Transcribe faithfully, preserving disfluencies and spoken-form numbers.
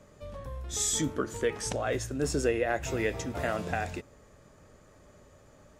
super thick slice, and this is a actually a two pound package.